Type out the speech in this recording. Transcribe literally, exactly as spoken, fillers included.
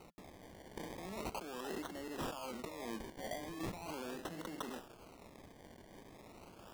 The core is made of solid gold, and the model is